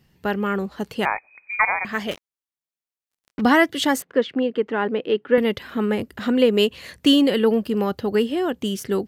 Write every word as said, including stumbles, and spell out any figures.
परमाणु हथियार रहा है। भारत प्रशासित कश्मीर के त्राल में एक ग्रेनेड हमले में तीन लोगों की मौत हो गई है और तीस लोग